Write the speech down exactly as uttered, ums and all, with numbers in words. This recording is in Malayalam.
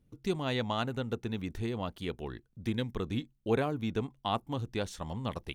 കൃത്യമായ മാനദണ്ഡത്തിന് വിധേയമാക്കിയപ്പോൾ ദിനംപ്രതി ഒരാൾ വീതം ആത്മഹത്യാശ്രമം നടത്തി